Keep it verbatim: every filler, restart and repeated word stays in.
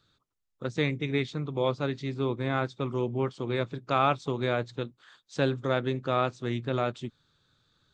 वैसे इंटीग्रेशन तो बहुत सारी चीजें हो गई हैं आजकल, रोबोट्स हो गए या फिर कार्स हो गए आजकल, सेल्फ ड्राइविंग कार्स व्हीकल आ चुकी